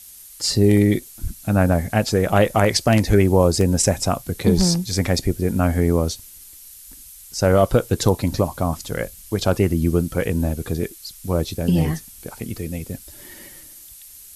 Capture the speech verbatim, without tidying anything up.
to... Oh, no, no. Actually, I, I explained who he was in the setup because mm-hmm. just in case people didn't know who he was. So I put the talking clock after it, which ideally you wouldn't put in there because it's words you don't yeah. need. But I think you do need it.